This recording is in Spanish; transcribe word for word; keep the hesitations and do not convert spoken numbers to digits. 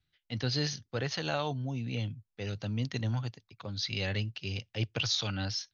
Entonces, por ese lado, muy bien, pero también tenemos que te- considerar en que hay personas